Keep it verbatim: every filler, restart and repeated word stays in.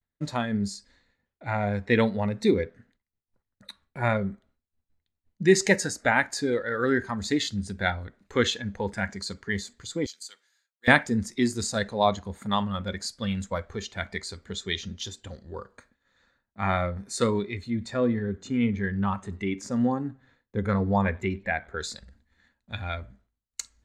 sometimes uh, they don't want to do it. Um, this gets us back to earlier conversations about push and pull tactics of persuasion. So reactance is the psychological phenomena that explains why push tactics of persuasion just don't work. Uh, so if you tell your teenager not to date someone, they're going to want to date that person. Uh,